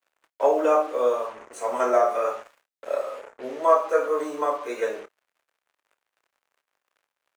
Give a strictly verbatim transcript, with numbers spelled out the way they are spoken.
අවුලක් සමහරවිට උන්මත්තක වීමක්, ඒ කියන්නේ